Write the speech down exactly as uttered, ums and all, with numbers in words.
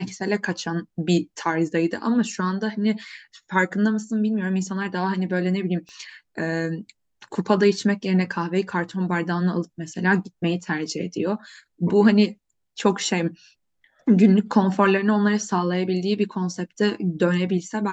geleneksele kaçan bir tarzdaydı ama şu anda hani farkında mısın bilmiyorum, insanlar daha hani böyle ne bileyim e, kupada içmek yerine kahveyi karton bardağına alıp mesela gitmeyi tercih ediyor. Bu hani çok şey, günlük konforlarını onlara sağlayabildiği bir konsepte dönebilse